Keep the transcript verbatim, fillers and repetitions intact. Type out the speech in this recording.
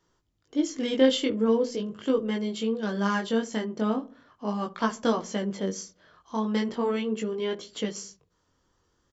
These leadership roles include managing a larger centre or a cluster of centres or mentoring junior teachers.